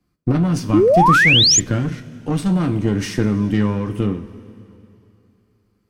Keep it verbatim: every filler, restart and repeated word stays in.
Namaz vakti dışarı çıkar, o zaman görüşürüm diyordu.